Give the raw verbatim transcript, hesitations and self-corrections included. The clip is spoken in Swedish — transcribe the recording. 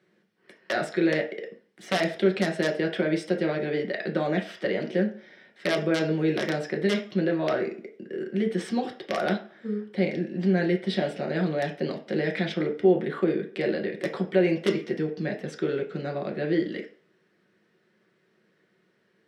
Jag skulle, så här efteråt kan jag säga att jag tror jag visste att jag var gravid dagen efter egentligen. För jag började må illa ganska direkt, men det var lite smått bara. Mm. Den här lite känslan, jag har nog ätit något. Eller jag kanske håller på att bli sjuk. Eller det. Jag kopplade inte riktigt ihop med att jag skulle kunna vara gravid.